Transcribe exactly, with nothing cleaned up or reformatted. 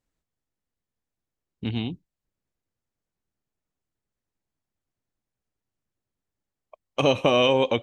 Ujú. Oh,